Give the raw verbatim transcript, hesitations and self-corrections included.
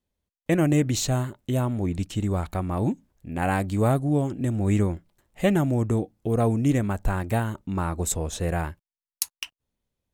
Ĩno nĩ mbica ya mũithikiri wa Kamau na rangi waguo nĩ mũirũ. Hena mũndũ ũraunire matanga ma gũcocera.